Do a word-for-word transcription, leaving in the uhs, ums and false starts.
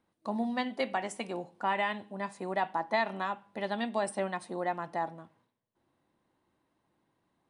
Comúnmente parece que buscaran una figura paterna, pero también puede ser una figura materna.